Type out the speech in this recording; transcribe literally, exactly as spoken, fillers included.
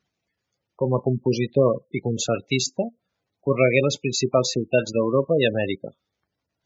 Com a compositor i concertista corregué les principals ciutats d'Europa i Amèrica.